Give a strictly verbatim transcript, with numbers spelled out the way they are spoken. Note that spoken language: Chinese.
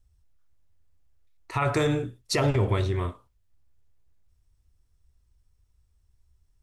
它跟姜有关系吗？